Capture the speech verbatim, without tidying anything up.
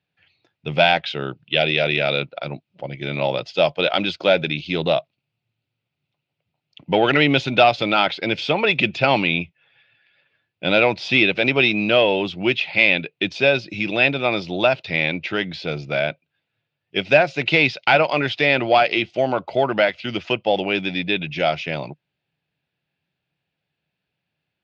the vax or yada, yada, yada. I don't want to get into all that stuff, but I'm just glad that he healed up. But we're going to be missing Dawson Knox. And if somebody could tell me, and I don't see it, if anybody knows which hand, it says he landed on his left hand. Trigg says that. If that's the case, I don't understand why a former quarterback threw the football the way that he did to Josh Allen.